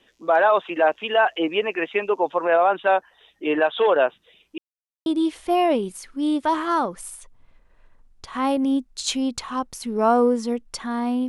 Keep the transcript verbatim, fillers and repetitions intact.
varados y la fila eh, viene creciendo conforme avanza eh, las horas. Eighty fairies weave a house. Tiny treetops rose are time.